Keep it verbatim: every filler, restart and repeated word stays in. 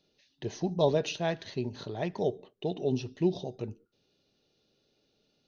De voetbalwedstrijd ging gelijk op, tot onze ploeg op een